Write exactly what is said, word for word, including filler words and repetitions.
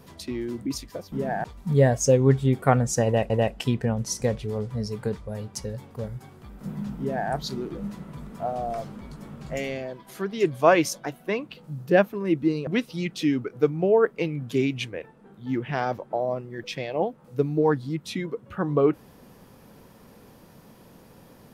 to be successful. Yeah. Yeah, so would you kind of say that that keeping on schedule is a good way to grow? Yeah, absolutely. Um, and for the advice, I think definitely being with YouTube, the more engagement you have on your channel, the more YouTube promotes